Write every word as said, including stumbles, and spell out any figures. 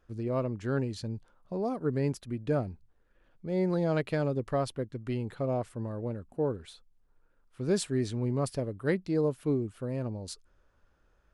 of the autumn journeys, and a lot remains to be done, mainly on account of the prospect of being cut off from our winter quarters. For this reason, we must have a great deal of food for animals